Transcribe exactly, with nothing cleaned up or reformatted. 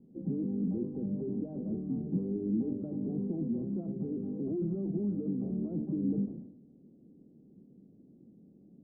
De cette gare à siffler, les wagons sont bien chargés. Roule, roule, mon train, c'est le